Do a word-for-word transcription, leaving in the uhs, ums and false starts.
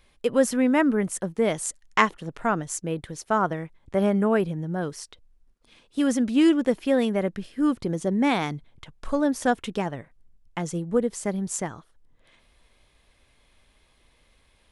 It was the remembrance of this, after the promise made to his father, that had annoyed him the most. He was imbued with a feeling that it behooved him as a man to pull himself together, as he would have said himself.